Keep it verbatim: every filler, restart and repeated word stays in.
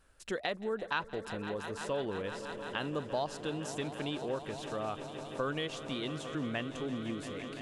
Mister Edward Appleton was the soloist, and the Boston Symphony Orchestra furnished the instrumental music.